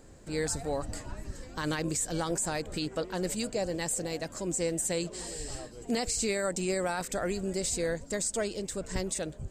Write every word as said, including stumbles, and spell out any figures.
years of work, and I'm alongside people. And if you get an S N A that comes in, say, next year or the year after or even this year, they're straight into a pension.